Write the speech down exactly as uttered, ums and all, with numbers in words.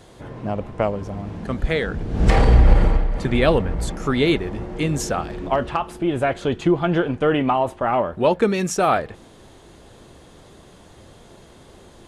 Now the propeller's on. Compared to the elements created inside. Our top speed is actually two hundred thirty miles per hour. Welcome inside.